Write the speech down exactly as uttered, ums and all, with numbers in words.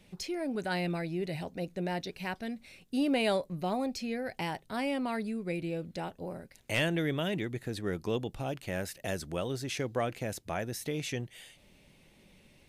Volunteering with I M R U to help make the magic happen? Email volunteer at I M R U radio dot org. And a reminder, because we're a global podcast as well as a show broadcast by the station,